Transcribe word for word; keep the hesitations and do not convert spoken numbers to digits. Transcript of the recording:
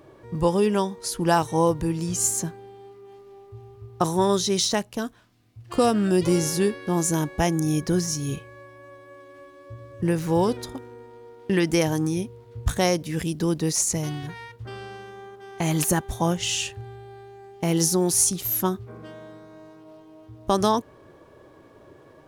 brûlant sous la robe lisse, rangés chacun comme des œufs dans un panier d'osier. Le vôtre, le dernier, près du rideau de Seine. Elles approchent, elles ont si faim. Pendant